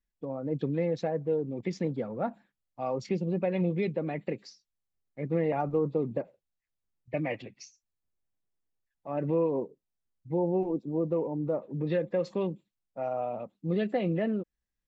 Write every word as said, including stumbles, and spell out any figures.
तो नहीं, तुमने शायद नोटिस नहीं किया होगा। अ, उसकी सबसे पहले मूवी है द मैट्रिक्स। अगर तुम्हें याद हो तो द द मैट्रिक्स। और वो वो वो वो तो उम्दा, मुझे लगता है उसको, आ, मुझे लगता है इंडियन